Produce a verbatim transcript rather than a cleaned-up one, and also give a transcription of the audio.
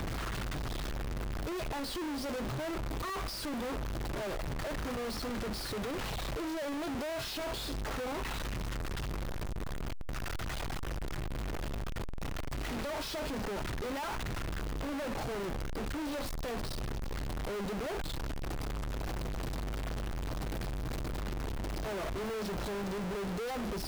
Et ensuite vous allez prendre un seau d'eau. Voilà, hop, on a aussi une petite seau d'eau. Et vous allez mettre dans chaque coin. Dans chaque coin. Et là, on va prendre plusieurs stacks euh, de blocs. Alors, moi je vais prendre des blocs d'herbe parce